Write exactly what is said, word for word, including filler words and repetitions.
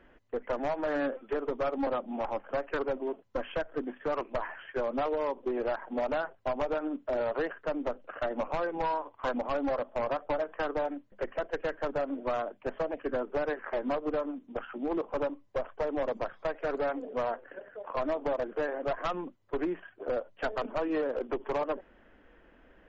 که تمام گرد و بر ما را محاصره کرده بود. به شکل بسیار وحشیانه و بیرحمانه آمدن ریختن به خیمه های ما، خیمه های ما را پاره پاره کردن، تکه تکه کردن و کسانی که در زیر خیمه بودن به شمول خودم دستای ما را بسته کردن و خانه بارگزه و هم پلیس چپنهای دکتران